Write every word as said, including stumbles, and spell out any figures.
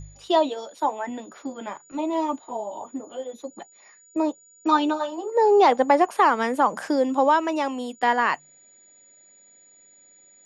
เที่ยวเยอะสองวันหนึ่งคืนอะไม่น่าพอหนูก็เลยรู้สึกแบบน้อยน้อยน้อยนิดนึงอยากจะไปสักสามวันสองคืนเพราะว่ามันยังมีตลาด